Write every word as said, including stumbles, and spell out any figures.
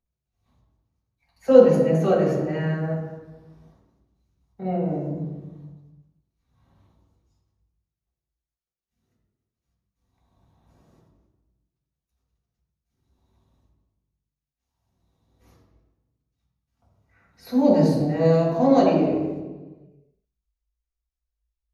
そうですねそうですね。うん。そうですね、かなり